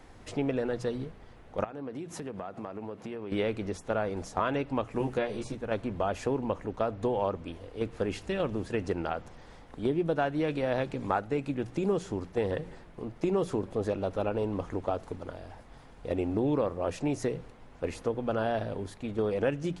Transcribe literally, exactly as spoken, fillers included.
रोशनी में लेना चाहिए। कुरान मजीद से जो बात मालूम होती है वो ये है कि जिस तरह इंसान एक मखलूक है, इसी तरह की बाशऊर मखलूक़ात दो और भी हैं, एक फरिश्ते और दूसरे जिन्नात। ये भी बता दिया गया है कि मादे की जो तीनों सूरतें हैं, उन तीनों सूरतों से अल्लाह ताला ने इन मखलूक़ात को बनाया है। यानी नूर और रोशनी से फरिश्तों को बनाया है, उसकी जो एनर्जी